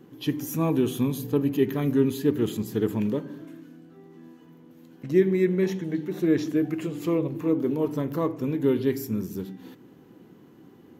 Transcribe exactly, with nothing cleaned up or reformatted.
çıktısını alıyorsunuz. Tabii ki ekran görüntüsü yapıyorsunuz telefonda. yirmi yirmi beş günlük bir süreçte bütün sorunun, problemin ortadan kalktığını göreceksinizdir.